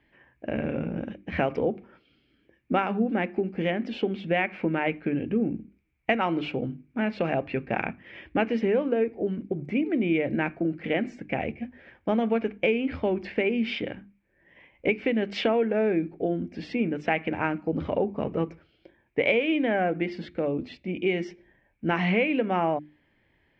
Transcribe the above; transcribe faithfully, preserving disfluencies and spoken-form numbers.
uh, geld op. Maar hoe mijn concurrenten soms werk voor mij kunnen doen. En andersom, maar zo help je elkaar. Maar het is heel leuk om op die manier naar concurrentie te kijken. Want dan wordt het één groot feestje. Ik vind het zo leuk om te zien, dat zei ik in de aankondiging ook al, dat de ene business coach die is nou helemaal